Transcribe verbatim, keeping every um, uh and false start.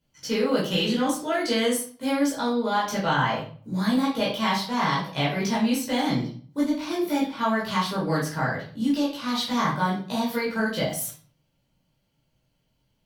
Two occasional splurges, there's a lot to buy. Why not get cash back every time you spend? With the PenFed Power Cash Rewards card, you get cash back on every purchase.